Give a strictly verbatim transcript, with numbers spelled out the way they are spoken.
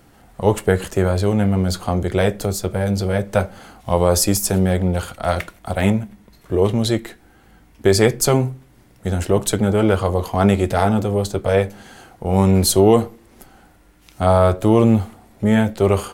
respektive also nicht, wenn man keinen Begleiter hat dabei und so weiter. Aber es ist eigentlich eine rein Blasmusikbesetzung, mit einem Schlagzeug natürlich, aber keine Gitarren oder was dabei. Und so äh, touren wir durch